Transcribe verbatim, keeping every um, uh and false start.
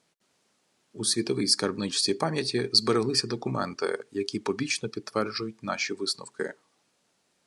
У світовій скарбничці пам'яті збереглися документи, які побічно підтверджують наші висновки.